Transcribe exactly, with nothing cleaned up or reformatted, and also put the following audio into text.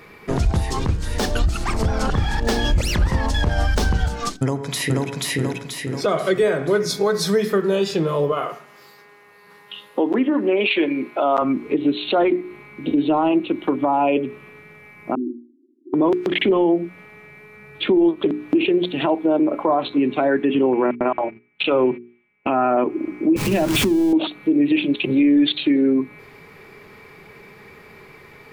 Lopend vuur, lopend vuur, lopend vuur. So again, what's what's Reverb Nation all about? Well, Reverb Nation um, is a site designed to provide um, emotional tools and conditions to help them across the entire digital realm. So uh, we have tools that musicians can use to